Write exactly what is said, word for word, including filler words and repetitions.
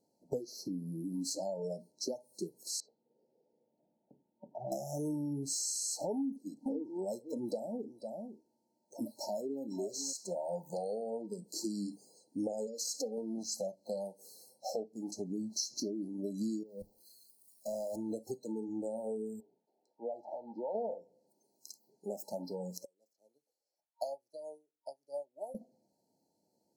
issues, our objectives. And some people write them down, down. Compile a list of all the key milestones that they're hoping to reach during the year, and they put them in their right-hand drawer, left-hand drawer if they're left-handed, of their, of their work.